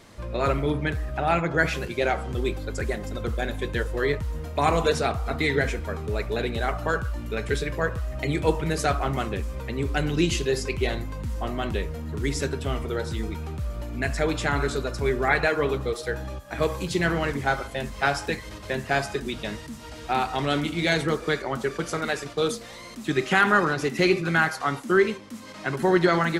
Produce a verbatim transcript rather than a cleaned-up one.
a lot of movement, and a lot of aggression that you get out from the week. So that's, again, it's another benefit there for you. Bottle this up, not the aggression part, the like letting it out part, the electricity part, and you open this up on Monday, and you unleash this again on Monday to reset the tone for the rest of your week. And that's how we challenge ourselves. That's how we ride that roller coaster. I hope each and every one of you have a fantastic, fantastic weekend. Uh, I'm going to mute you guys real quick. I want you to put something nice and close to the camera. We're going to say, take it to the max on three. And before we do, I want to give